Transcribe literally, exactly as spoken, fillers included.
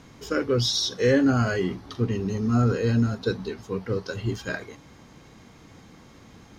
އެފައިގޮސް އޭނާއާއި ކުރި ނިމާލް އޭނާއަށް ދިން ފޮޓޯތައް ހިފައިގެން